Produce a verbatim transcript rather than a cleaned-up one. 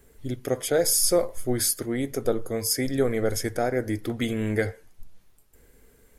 Il processo fu istruito dal Consiglio universitario di Tubinga.